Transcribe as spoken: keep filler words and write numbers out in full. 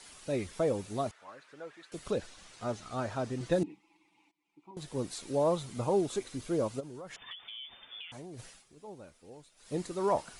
They failed likewise to notice the cliff, as I had intended. The consequence was the whole sixty-three of them rushed with all their force into the rock.